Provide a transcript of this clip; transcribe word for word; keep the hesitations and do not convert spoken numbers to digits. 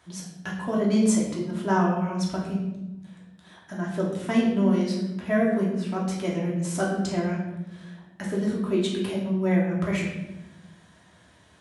I caught an insect in the flower where I was plucking, and I felt the faint noise of a pair of wings rub together in a sudden terror as the little creature became aware of her pressure.